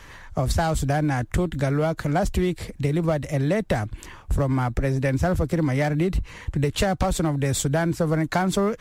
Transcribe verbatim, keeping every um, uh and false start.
of South Sudan, uh, Tut Galwak, last week delivered a letter from uh, President Salva Kiir Mayardit to the chairperson of the Sudan Sovereign Council,